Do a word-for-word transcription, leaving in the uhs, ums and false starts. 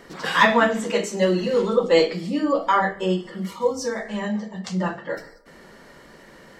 I wanted to get to know you a little bit. You are a composer and a conductor.